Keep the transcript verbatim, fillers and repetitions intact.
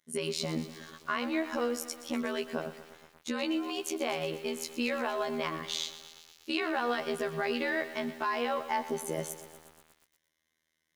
I'm your host, Kimberly Cook. Joining me today is Fiorella Nash. Fiorella is a writer and bioethicist.